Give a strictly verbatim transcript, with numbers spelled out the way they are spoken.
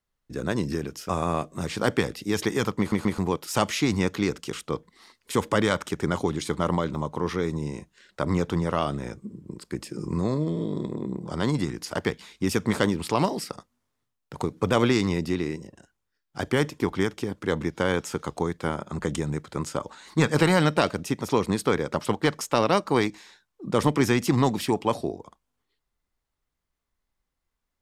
Она не делится. А, значит, опять, если этот механизм, вот, сообщение клетки, что все в порядке, ты находишься в нормальном окружении, там нету ни раны, так сказать, ну, она не делится. Опять, если этот механизм сломался, такое подавление деления, опять-таки у клетки приобретается какой-то онкогенный потенциал. Нет, это реально так, это действительно сложная история. Там, чтобы клетка стала раковой, должно произойти много всего плохого.